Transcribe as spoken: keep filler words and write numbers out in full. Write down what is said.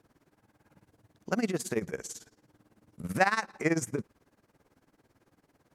Let me just say this. That is the